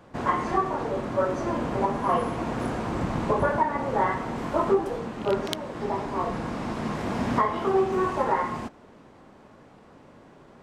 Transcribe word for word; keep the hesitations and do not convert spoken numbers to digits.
足元にご注意ください。お子様には特にご注意ください。はびこめ乗車は